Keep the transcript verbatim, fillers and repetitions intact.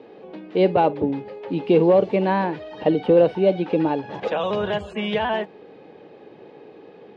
ए बाबू ई केहू और के ना, खाली चौरसिया जी के माल है। चौरसिया